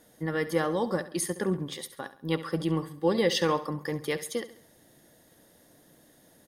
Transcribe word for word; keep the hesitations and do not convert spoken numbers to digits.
диалога и сотрудничества, необходимых в более широком контексте